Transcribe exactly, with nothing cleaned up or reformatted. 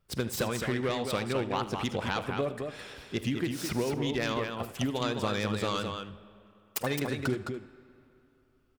It's been selling pretty well, so I know lots of people have the book. If you could throw me down a few lines on Amazon, I think it's a good